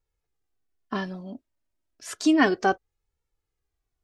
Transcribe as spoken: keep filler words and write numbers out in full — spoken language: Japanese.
あの、好きな歌